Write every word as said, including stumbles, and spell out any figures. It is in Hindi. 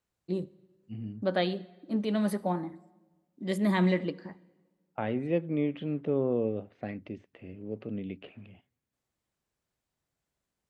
प्लीज़ हुँ, हुँ। बताइए इन तीनों में से कौन है जिसने हैमलेट लिखा है? आइज़ैक न्यूटन तो साइंटिस्ट थे, वो तो नहीं लिखेंगे।